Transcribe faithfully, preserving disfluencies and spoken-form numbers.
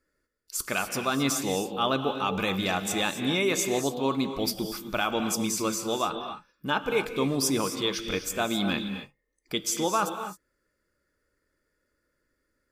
Skracovanie slov alebo abreviácia nie je slovotvorný postup v pravom zmysle slova. Napriek tomu si ho tiež predstavíme. Keď slova